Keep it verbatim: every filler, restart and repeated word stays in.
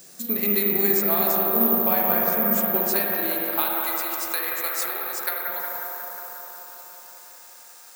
in den U S A so ungefähr bei fünf Prozent liegen angesichts der Inflation. Es gab